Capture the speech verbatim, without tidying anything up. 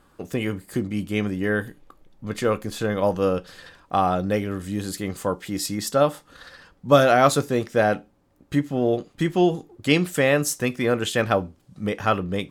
don't think it could be game of the year, but you know, considering all the uh, negative reviews it's getting for P C stuff. But I also think that people, people, game fans think they understand how how to make